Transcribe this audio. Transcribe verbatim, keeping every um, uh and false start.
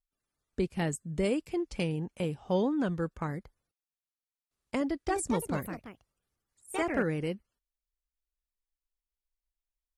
because they contain a whole number part and a decimal, decimal part, part separated